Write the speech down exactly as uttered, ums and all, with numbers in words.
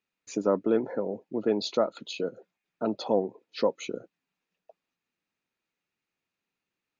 Places are Blimphill within Staffordshire and Tong, Shropshire.